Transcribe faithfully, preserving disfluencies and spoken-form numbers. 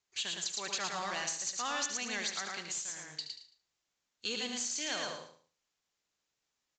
for Charles as far as wingers are concerned. Even still,